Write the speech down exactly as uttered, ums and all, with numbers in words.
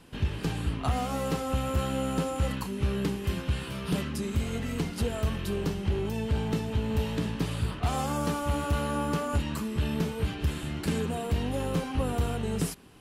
Aku hati di jantungmu, aku kenangan manis.